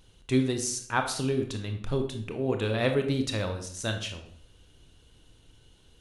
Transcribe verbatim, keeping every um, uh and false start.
To this absolute and impotent order, every detail is essential.